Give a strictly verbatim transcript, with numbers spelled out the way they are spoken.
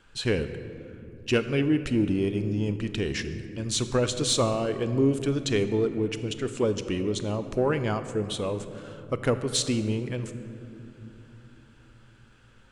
his head, gently repudiating the imputation, and suppressed a sigh and moved to the table at which Mister Fledgeby was now pouring out for himself a cup of steaming and